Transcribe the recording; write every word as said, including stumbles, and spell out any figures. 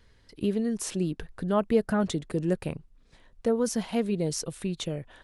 even in sleep, could not be accounted good-looking. There was a heaviness of feature,